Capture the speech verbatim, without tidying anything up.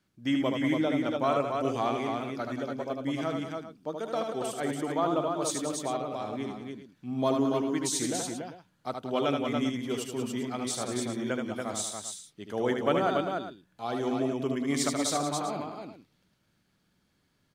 Di mabilang na parang buhangin ang kanilang mga bihag, pagkatapos ay lumalampas silang parang hangin. Malulupit sila, at walang dinidiyos kundi ang sarili nilang lakas. Ikaw ay banal, ayaw mong tumingin sa kasamaan.